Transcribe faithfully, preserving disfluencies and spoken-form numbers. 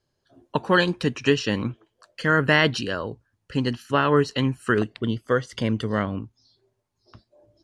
According to tradition, Caravaggio painted flowers and fruit when he first came to Rome.